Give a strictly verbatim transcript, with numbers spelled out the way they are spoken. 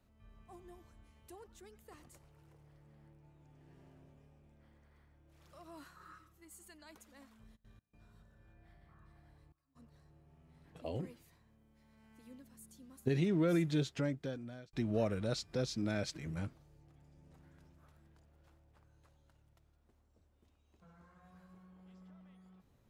Oh no, don't drink that! Oh, this is a nightmare. Come on. Oh? The university must Did he really just drink that nasty water? That's that's nasty, man.